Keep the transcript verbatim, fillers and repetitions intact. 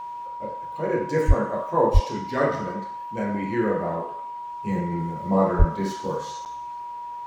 a, quite a different approach to judgment than we hear about in modern discourse.